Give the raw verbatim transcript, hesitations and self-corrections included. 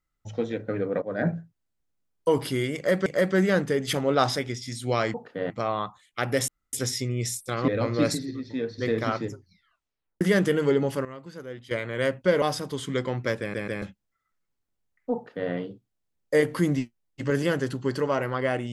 Scusi, ho capito però qual è. Ok, è, pr- è praticamente, diciamo, là, sai che si Ok, swipa a destra e a sinistra, no? vero? Quando Sì, sì, sì, sì, escono sì, sì, le sì, sì, carte. sì. Praticamente noi vogliamo fare una cosa del genere, però basato sulle competenze. Ok. E quindi praticamente tu puoi trovare magari